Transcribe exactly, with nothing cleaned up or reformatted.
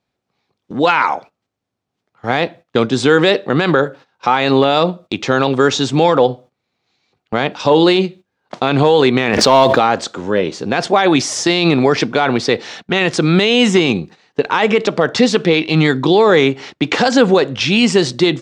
Wow. All right? Don't deserve it. Remember, high and low, eternal versus mortal. Right? Holy, unholy. Man, it's all God's grace. And that's why we sing and worship God and we say, man, it's amazing that I get to participate in your glory because of what Jesus did